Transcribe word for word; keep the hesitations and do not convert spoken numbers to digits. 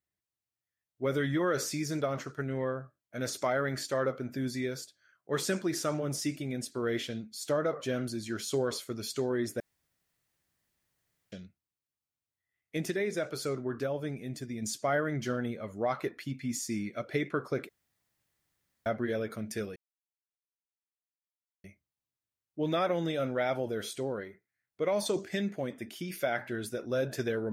Whether you're a seasoned entrepreneur, an aspiring startup enthusiast, or simply someone seeking inspiration, Startup Gems is your source for the stories that... In today's episode, we're delving into the inspiring journey of Rocket P P C, a pay-per-click Gabriele Contilli. We'll not only unravel their story, but also pinpoint the key factors that led to their